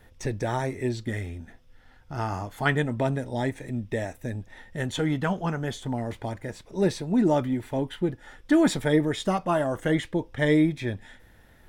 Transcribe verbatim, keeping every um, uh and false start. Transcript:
to die is gain. Uh, find an abundant life in death. And, and so you don't want to miss tomorrow's podcast. But listen, we love you folks. Would do us a favor, stop by our Facebook page and